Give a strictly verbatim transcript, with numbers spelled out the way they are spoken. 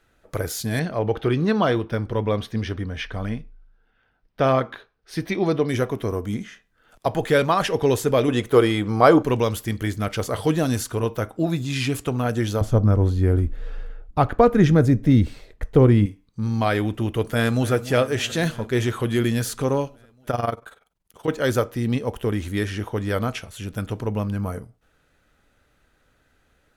presne, alebo ktorí nemajú ten problém s tým, že by meškali, tak si ty uvedomíš, ako to robíš. A pokiaľ máš okolo seba ľudí, ktorí majú problém s tým prísť na čas a chodia neskoro, tak uvidíš, že v tom nájdeš zásadné rozdiely. Ak patríš medzi tých, ktorí majú túto tému zatiaľ ešte, okay, že chodili neskoro, tak choď aj za tými, o ktorých vieš, že chodia na čas, že tento problém nemajú.